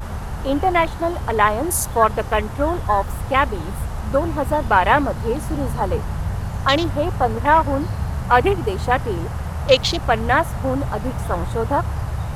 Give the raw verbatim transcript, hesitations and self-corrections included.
international alliance for the control of scabies दोन हजार बारामध्ये सुरू झाले आणि हे पंधराहून अधिक देशातील एकशे पन्नासहून अधिक संशोधक